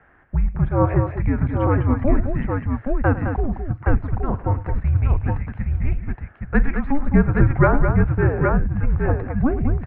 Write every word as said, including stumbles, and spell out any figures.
We put our heads together to try to avoid this, as of course the press would not want to see me particularly. Then it was all together this grand affair, and things had to wait.